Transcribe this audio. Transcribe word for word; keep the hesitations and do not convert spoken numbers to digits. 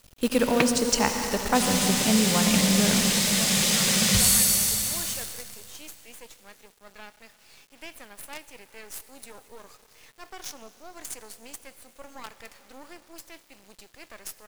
He could always detect the presence of anyone in the room. Площа тридцять шість тисяч метрів квадратних. Йдеться на сайті retail studio крапка org. На першому поверсі розмістять супермаркет, другий пустять під бутіки та ресторани.